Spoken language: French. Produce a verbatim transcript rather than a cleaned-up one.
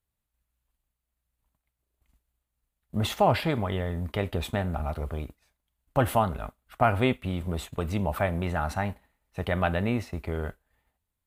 Je me suis fâché, moi, il y a une, quelques semaines dans l'entreprise. Pas le fun, là. Je suis pas arrivé, puis je me suis pas dit, m'ont fait une mise en scène. C'est qu'à un moment donné, c'est que